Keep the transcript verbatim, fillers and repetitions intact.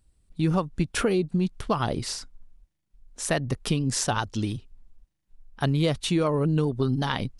"You have betrayed me twice," said the king sadly, "and yet you are a noble knight.